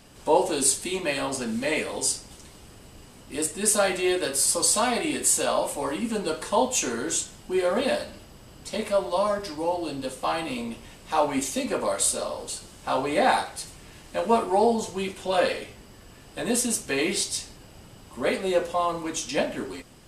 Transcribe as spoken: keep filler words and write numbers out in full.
both as females and males, is this idea that society itself, or even the cultures we are in, take a large role in defining how we think of ourselves, how we act, and what roles we play. And this is based greatly upon which gender we are.